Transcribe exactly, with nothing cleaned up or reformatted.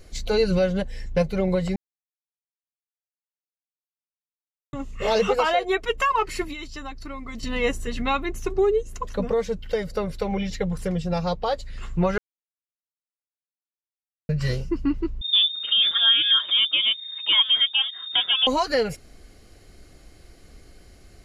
Czy to jest ważne, na którą godzinę? Ale, pytasz, ale nie pytała przy wjeździe, na którą godzinę jesteśmy, a więc to było nieistotne. Tylko proszę tutaj w tą, w tą uliczkę, bo chcemy się nachapać. Może... dzień. Samochodem.